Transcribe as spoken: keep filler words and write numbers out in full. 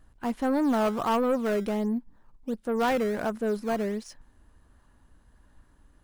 I fell in love all over again with the writer of those letters.